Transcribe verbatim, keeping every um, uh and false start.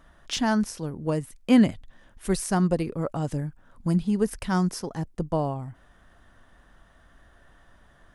Chancellor was in it for somebody or other when he was counsel at the bar.